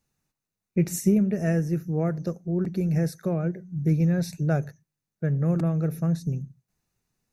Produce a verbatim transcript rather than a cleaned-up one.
It seemed as if what the old king has called "beginner's luck" were no longer functioning.